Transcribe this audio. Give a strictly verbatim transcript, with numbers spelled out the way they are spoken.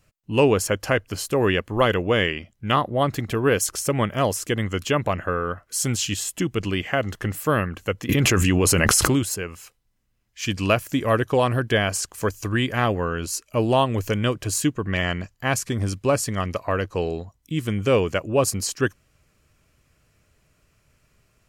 Lois had typed the story up right away, not wanting to risk someone else getting the jump on her, since she stupidly hadn't confirmed that the interview was an exclusive. She'd left the article on her desk for three hours, along with a note to Superman asking his blessing on the article, even though that wasn't strict.